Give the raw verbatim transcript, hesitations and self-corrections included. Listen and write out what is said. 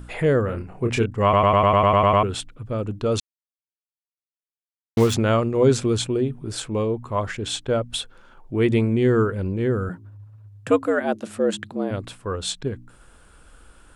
heron, which had dropped about a dozen, was now noiselessly, with slow, cautious steps, wading nearer and nearer. Took her at the first glance for a stick.